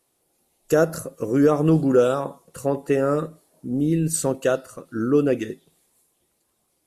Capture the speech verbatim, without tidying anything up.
quatre rue Arnaud Goulard, trente et un mille cent quatre Launaguet